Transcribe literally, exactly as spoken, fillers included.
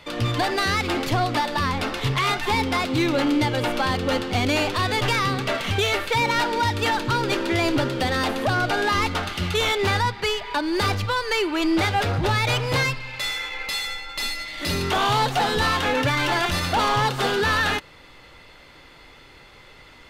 The night you told that lie and said that you would never spark with any other gal. You said I was your only flame, but then I saw the light. You'd never be a match for me, we never quite ignite. False alarm, rang a false alarm.